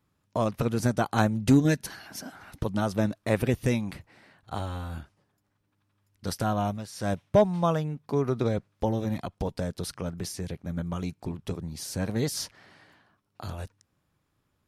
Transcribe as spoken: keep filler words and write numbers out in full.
od producenta I'm Doing It pod názvem Everything. A dostáváme se pomalinku do druhé poloviny a po této skladbě si řekneme malý kulturní servis, ale